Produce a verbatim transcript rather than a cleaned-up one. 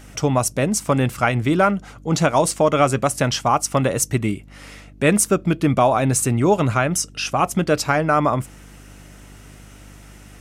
Thomas Benz von den Freien Wählern und Herausforderer Sebastian Schwarz von der S P D. Benz wirbt mit dem Bau eines Seniorenheims, Schwarz mit der Teilnahme am